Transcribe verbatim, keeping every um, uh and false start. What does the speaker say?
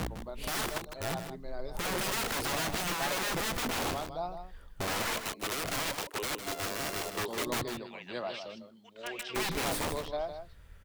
con Van Halen, era la primera vez que la banda, todo lo que ello conlleva, son muchísimas cosas